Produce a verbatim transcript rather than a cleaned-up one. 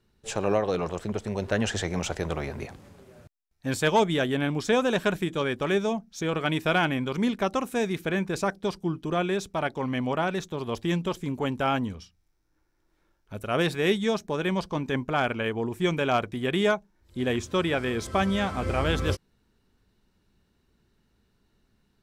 A lo largo de los doscientos cincuenta años que seguimos haciéndolo hoy en día. En Segovia y en el Museo del Ejército de Toledo se organizarán en dos mil catorce diferentes actos culturales para conmemorar estos doscientos cincuenta años. A través de ellos podremos contemplar la evolución de la artillería y la historia de España a través de